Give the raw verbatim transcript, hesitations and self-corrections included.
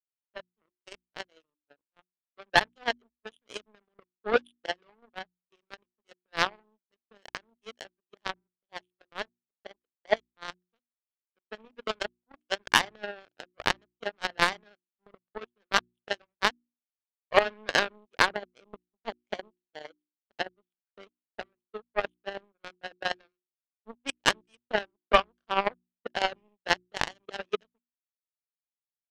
Und Landwirte hat inzwischen eben 'ne Monopolstellung, was die manipulierten Nahrungsmittel angeht. Also, die haben beherrschen über neunzig Prozent des Weltmarktes. Das ist dann nie besonders gut, wenn eine also, eine Firma alleine Monopol für 'ne Marktstellung hat und, ähm, die arbeiten eben mit diesem Patentrecht. Also, sprich, ich kann mir das so vorstellen, wenn man bei bei 'nem Musikanbieter 'n Song kauft, ähm, dass der einem ja jedes